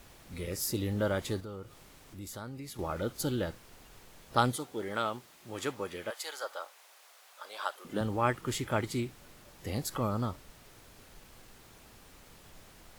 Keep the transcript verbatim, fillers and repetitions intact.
Gas सिलिंडराचे दर दिसान दीस वाडत चल्ल्यात. तांचो परिणाम म्हज्या बजेटाचेर जाता आनी हातूंतल्यान वाट कशी काडची तेंच कळना.